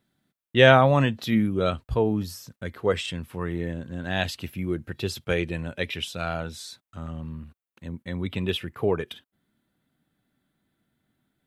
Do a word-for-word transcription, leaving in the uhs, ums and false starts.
Yeah, I wanted to uh, pose a question for you and ask if you would participate in an exercise, um, and, and we can just record it.